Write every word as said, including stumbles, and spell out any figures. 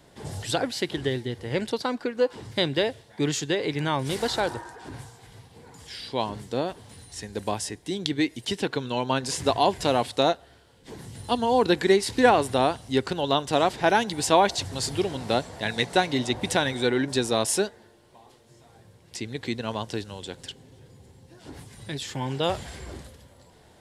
güzel bir şekilde elde etti. Hem totem kırdı hem de görüşü de eline almayı başardı. Şu anda senin de bahsettiğin gibi iki takımın ormancısı da alt tarafta. Ama orada Graves biraz daha yakın olan taraf, herhangi bir savaş çıkması durumunda, yani Matt'ten gelecek bir tane güzel ölüm cezası Team Liquid'in avantajı ne olacaktır? Evet, şu anda